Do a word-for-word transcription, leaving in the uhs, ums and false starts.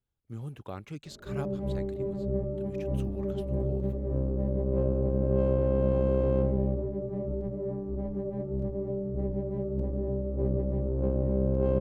میون دکان چھ أکس خراب ہمسایہ گری منٛز تہٕ مےٚ چھ ژوٗر گژھنُک خوف۔